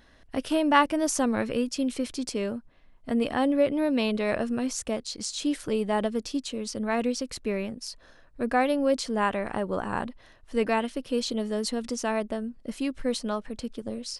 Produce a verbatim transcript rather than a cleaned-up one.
I came back in the summer of eighteen fifty-two, and the unwritten remainder of my sketch is chiefly that of a teacher's and writer's experience, regarding which latter I will add, for the gratification of those who have desired them, a few personal particulars.